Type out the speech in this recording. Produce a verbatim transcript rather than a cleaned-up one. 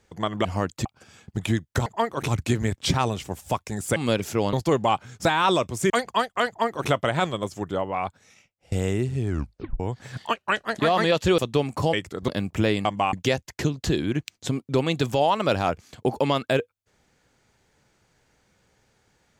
Att man ibland hör ty- men gud, God, give me a challenge for fucking sake. Från. De står ju bara så här alla på sidan och klappar i händerna så fort jag bara hej hur. Ja, men jag tror att de kom en plain get-kultur som de är inte vana med det här. Och om man är